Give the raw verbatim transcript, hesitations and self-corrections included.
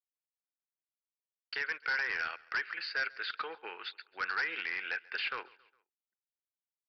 Kevin Pereira briefly served as co-host when Ray Lee left the show.